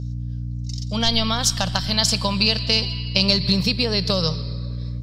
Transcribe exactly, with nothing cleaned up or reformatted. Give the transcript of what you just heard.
Un año más, Cartagena se convierte en el principio de todo.